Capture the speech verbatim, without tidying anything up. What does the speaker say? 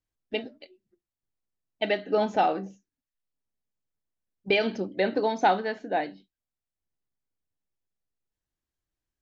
É Bento Gonçalves. Bento. Bento Gonçalves é a cidade.